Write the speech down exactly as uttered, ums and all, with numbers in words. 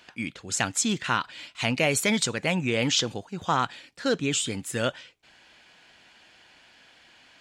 与图像记忆卡，涵盖三十九个单元生活绘画，特别选择